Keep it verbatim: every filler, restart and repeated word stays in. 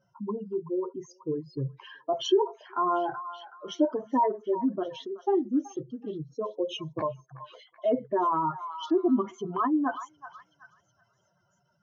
мы его используем. Вообще, что касается выбора шрифта, здесь с субтитрами все очень просто. Это что-то максимально